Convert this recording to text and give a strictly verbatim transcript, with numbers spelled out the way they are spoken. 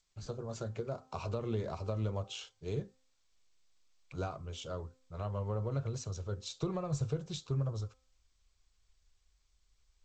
اسافر مثلا كده احضر لي احضر لي ماتش ايه. لا مش قوي، انا بقول بقول لك انا لسه ما سافرتش، طول ما انا ما سافرتش طول ما انا ما سافرتش.